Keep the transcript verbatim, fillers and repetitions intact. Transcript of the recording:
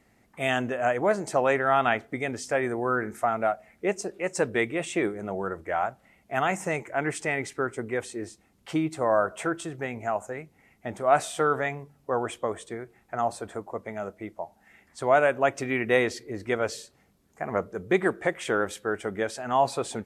And uh, it wasn't until later on I began to study the Word and found out it's a, it's a big issue in the Word of God. And I think understanding spiritual gifts is key to our churches being healthy and to us serving where we're supposed to, and also to equipping other people. So what I'd like to do today is, is give us kind of a, the bigger picture of spiritual gifts and also some